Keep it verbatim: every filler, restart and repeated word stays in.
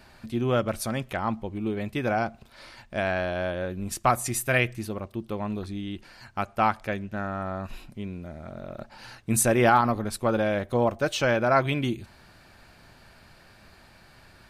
ventidue persone in campo, più lui ventitré, eh, in spazi stretti, soprattutto quando si attacca in, in, in Serie A, no, con le squadre corte, eccetera. Quindi